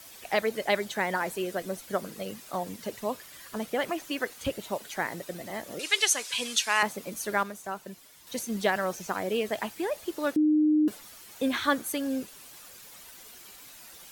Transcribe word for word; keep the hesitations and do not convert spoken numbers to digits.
everything, every trend I see is like most predominantly on TikTok. And I feel like my favorite TikTok trend at the minute, or even just like Pinterest and Instagram and stuff, and just in general society, is like I feel like people are enhancing